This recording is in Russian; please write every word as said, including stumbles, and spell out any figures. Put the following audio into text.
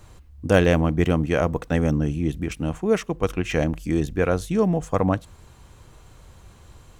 Далее мы берем обыкновенную ю эс би-шную флешку, подключаем к ю эс би разъему в формате